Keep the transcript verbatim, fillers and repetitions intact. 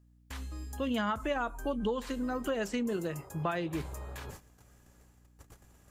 तो यहाँ पे आपको दो सिग्नल तो ऐसे ही मिल गए बाय के।